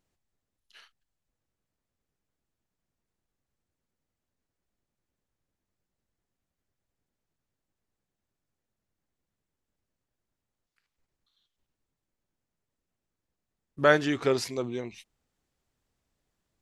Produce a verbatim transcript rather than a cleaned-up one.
Bence yukarısında biliyor musun?